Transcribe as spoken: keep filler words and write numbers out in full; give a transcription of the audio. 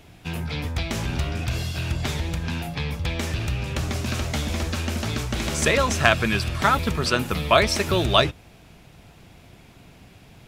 Sales Happen is proud to present the Bicycle Light